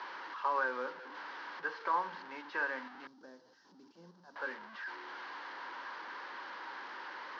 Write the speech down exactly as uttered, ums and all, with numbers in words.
However, the storm's nature and impact became apparent.